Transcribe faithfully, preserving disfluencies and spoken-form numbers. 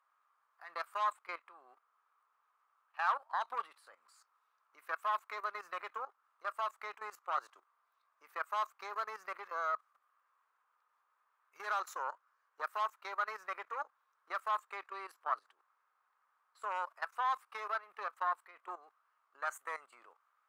and f of k two have opposite signs. If f of k one is negative, f of k two is positive. If f of k one is negative, uh, here also f of k one is negative, f of k two is positive. So f of k one into f of k two less than zero.